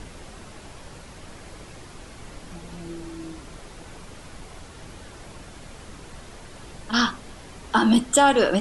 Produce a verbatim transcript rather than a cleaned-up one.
あ、あ、めっちゃある。